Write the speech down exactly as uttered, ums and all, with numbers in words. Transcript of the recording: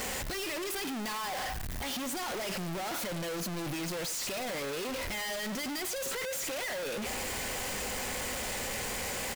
But, you know, he's, like, not, he's not, like, rough in those movies or scary. And in this, he's pretty scary.